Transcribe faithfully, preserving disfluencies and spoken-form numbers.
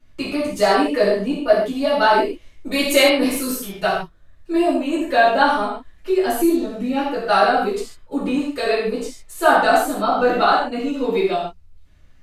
Ticket ਜਾਰੀ ਕਰਨ ਦੀ ਪ੍ਰਕਿਰਿਆ ਬਾਰੇ ਬੇਚੈਨ ਮਹਿਸੂਸ ਕੀਤਾ। ਮੈਂ ਉਮੀਦ ਕਰਦਾ ਹਾਂ ਕੀ ਅਸੀਂ ਲੰਬੀਆਂ ਕਤਾਰਾਂ ਵਿੱਚ ਉਡੀਕ ਕਰਨ ਵਿੱਚ ਸਾਡਾ ਸਮਾਂ ਬਰਬਾਦ ਨਹੀਂ ਹੋਵੇਗਾ।